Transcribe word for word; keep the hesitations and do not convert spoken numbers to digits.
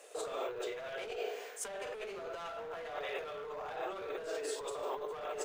చేయాలని సర్టిఫికేట్ వద్ద నూట యాభై ఎకరాల్లో అగ్రో ఇండస్ట్రీస్ కోసం ప్రభుత్వానికి